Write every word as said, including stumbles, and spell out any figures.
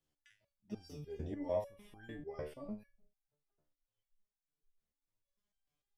Does the venue offer free Wi-Fi?